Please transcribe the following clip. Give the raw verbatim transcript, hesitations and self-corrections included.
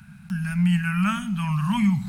La mille l'un dans le Royaume.